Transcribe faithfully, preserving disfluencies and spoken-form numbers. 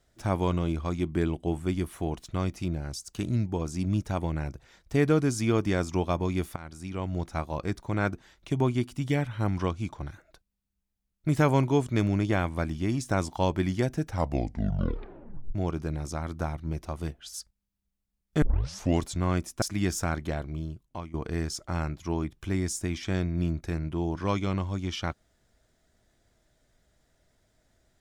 توانایی‌های بالقوه فورتنایت این است که این بازی می‌تواند تعداد زیادی از رقبای فرضی را متقاعد کند که با یکدیگر همراهی کنند. می‌توان گفت نمونه اولیه‌ای است از قابلیت تبادل مورد نظر در متاورس. فورتنایت اصلی سرگرمی، آی او اس، اندروید، پلی استیشن، نینتندو، رایانه‌های شخصی